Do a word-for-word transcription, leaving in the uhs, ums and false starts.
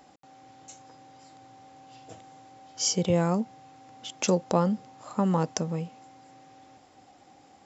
сериал с чулпан хаматовой